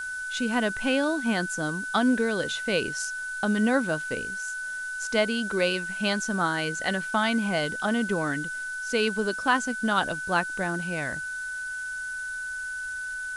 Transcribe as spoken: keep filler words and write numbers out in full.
She had a pale, handsome, ungirlish face, a Minerva face, steady, grave, handsome eyes, and a fine head unadorned, save with a classic knot of black-brown hair.